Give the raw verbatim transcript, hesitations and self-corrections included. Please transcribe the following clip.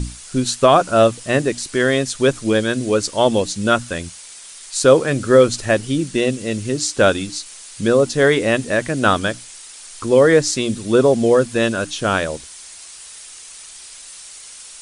whose thought of and experience with women was almost nothing. So engrossed had he been in his studies, military and economic, Gloria seemed little more than a child.